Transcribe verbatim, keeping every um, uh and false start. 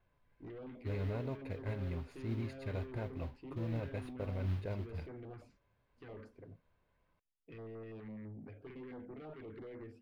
La malo kaj Anjo sidis ĉe la tablo kune vespermanĝante. Demasiado extremo. Eh, después lo iba a currar, pero creo que